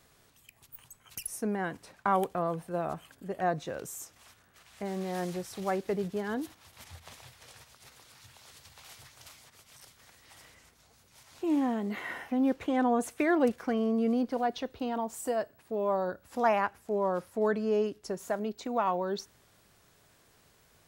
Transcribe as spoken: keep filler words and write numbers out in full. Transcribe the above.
cement out of the, the edges. And then just wipe it again. And then your panel is fairly clean. You need to let your panel sit for flat for forty-eight to seventy-two hours.